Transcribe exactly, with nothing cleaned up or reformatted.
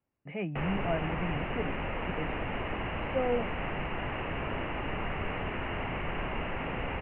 hey, you are living in the city. Okay. So